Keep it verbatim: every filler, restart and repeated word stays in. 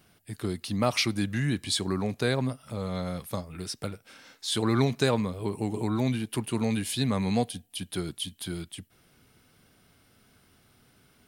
et que, qui marche au début, et puis sur le long terme, euh, enfin, le, c'est pas le, sur le long terme, au, au, au long du, tout, tout au long du film, à un moment, tu, tu te... Tu te tu